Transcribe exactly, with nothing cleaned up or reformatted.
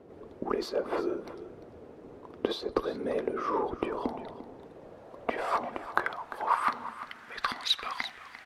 où les aveux de s'être aimé le jour durant, du fond du cœur profond et transparent.